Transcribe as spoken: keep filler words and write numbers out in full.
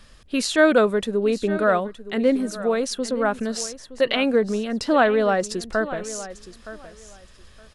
He strode over to the weeping girl, and in his voice was a roughness that angered me until I realized his purpose.